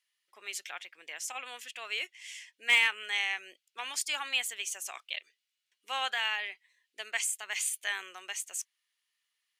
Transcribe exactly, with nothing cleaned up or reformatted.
kommer ju såklart rekommendera Salomon, förstår vi ju. Men eh, man måste ju ha med sig vissa saker. Vad är den bästa västen, de bästa